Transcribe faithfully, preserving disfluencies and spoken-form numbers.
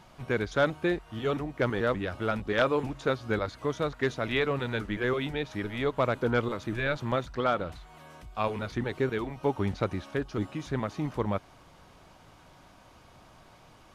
Interesante, yo nunca me había planteado muchas de las cosas que salieron en el video y me sirvió para tener las ideas más claras. Aún así me quedé un poco insatisfecho y quise más información.